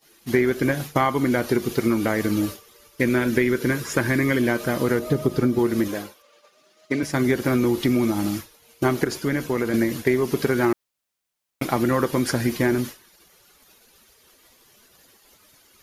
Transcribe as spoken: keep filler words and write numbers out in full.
ദൈവത്തിന് പാപമില്ലാത്തൊരു പുത്രനുണ്ടായിരുന്നു. എന്നാൽ ദൈവത്തിന് സഹനങ്ങളില്ലാത്ത ഒരൊറ്റ പുത്രൻ പോലുമില്ല. ഇന്ന് സങ്കീർത്തനം നൂറ്റിമൂന്നാണ്. നാം ക്രിസ്തുവിനെ പോലെ തന്നെ ദൈവപുത്രരാണ്. അവനോടൊപ്പം സഹിക്കാനും